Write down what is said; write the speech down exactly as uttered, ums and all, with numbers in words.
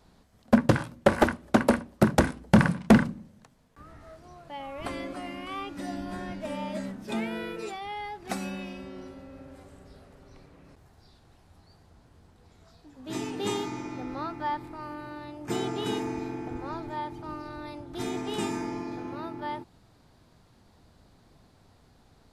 phone, beep beep, the mobile phone, beep beep, the mobile